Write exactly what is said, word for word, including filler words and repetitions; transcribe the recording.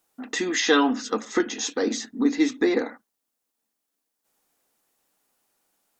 two shelves of fridge space with his beer.